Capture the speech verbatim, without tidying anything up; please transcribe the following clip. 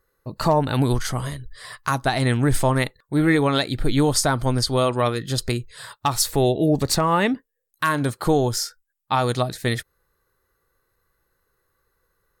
dot com, and we will try and add that in and riff on it. We really want to let you put your stamp on this world rather than just be us four all the time. And of course, I would like to finish